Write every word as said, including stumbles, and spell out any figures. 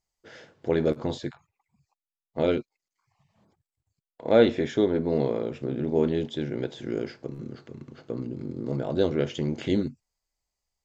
Pour les vacances, c'est ouais, ouais, il fait chaud, mais bon, euh, je me dis le grenier, tu sais, je vais mettre, je, vais je vais pas, me- je vais pas, me- je vais pas me- m'emmerder, hein, je vais acheter une clim.